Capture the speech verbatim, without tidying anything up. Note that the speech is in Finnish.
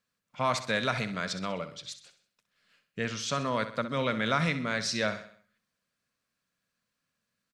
haasteen lähimmäisenä olemisesta. Jeesus sanoo, että me olemme lähimmäisiä